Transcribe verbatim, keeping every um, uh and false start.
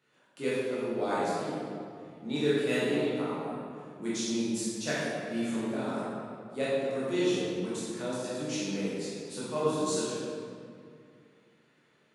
gift of a wise people. Neither can any power, which needs checking, be from God. Yet the provision which the Constitution makes supposes such a